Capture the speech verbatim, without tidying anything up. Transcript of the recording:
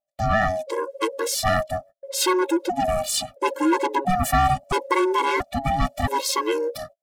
Tra l'altro, è passato. Siamo tutti diversi e quello che dobbiamo fare è prendere atto dell'attraversamento.